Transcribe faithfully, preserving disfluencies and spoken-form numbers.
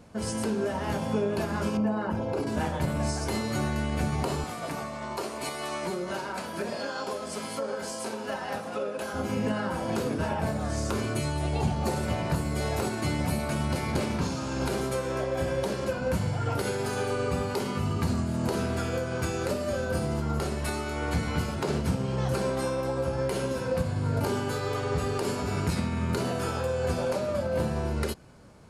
To laugh, but I'm not relaxed. Well, I bet I was the first to laugh, but I'm not relaxed.